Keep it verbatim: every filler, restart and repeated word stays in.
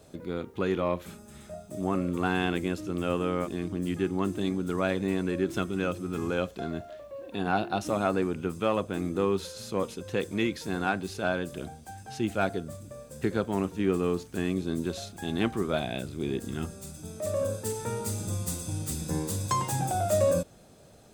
It played off one line against another, and when you did one thing with the right hand, they did something else with the left, and and I, I saw how they were developing those sorts of techniques, and I decided to see if I could pick up on a few of those things and just and improvise with it, you know.